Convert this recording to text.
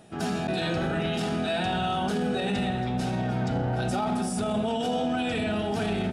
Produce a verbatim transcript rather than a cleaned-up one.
Every now and then I talk to some old